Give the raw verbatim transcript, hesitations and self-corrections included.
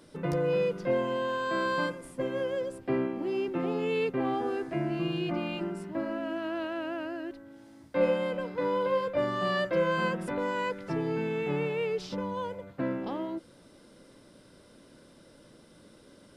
we make our pleadings heard. In hope and expectation,